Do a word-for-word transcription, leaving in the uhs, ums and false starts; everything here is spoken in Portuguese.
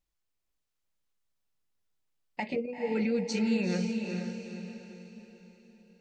Aquele olhudinho.